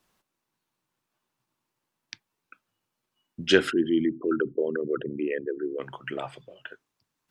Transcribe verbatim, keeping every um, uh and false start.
Jeffrey really pulled a Bono, but in the end everyone could laugh about it.